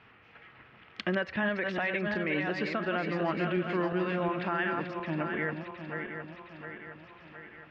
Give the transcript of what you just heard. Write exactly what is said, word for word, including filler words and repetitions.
And that's kind of exciting to me. This is something I've been wanting to do for a really long time. It's kind of weird.